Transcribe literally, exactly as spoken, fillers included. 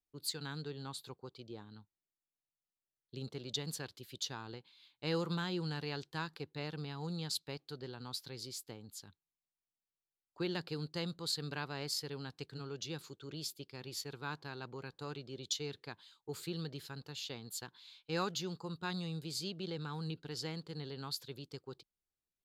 rivoluzionando il nostro quotidiano. L'intelligenza artificiale è ormai una realtà che permea ogni aspetto della nostra esistenza. Quella che un tempo sembrava essere una tecnologia futuristica riservata a laboratori di ricerca o film di fantascienza è oggi un compagno invisibile ma onnipresente nelle nostre vite quotidiane.